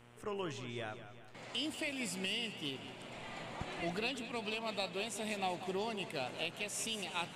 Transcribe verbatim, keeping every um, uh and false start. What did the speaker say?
Nefrologia. Infelizmente, o grande problema da doença renal crônica é que, assim, a